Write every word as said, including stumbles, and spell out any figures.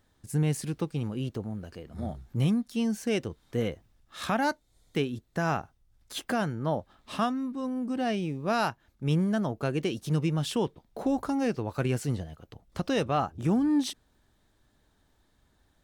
説明するときにもいいと思うんだけれども、うん、年金制度って払っていた期間の半分ぐらいはみんなのおかげで生き延びましょうと、こう考えると分かりやすいんじゃないかと。例えばよんじゅう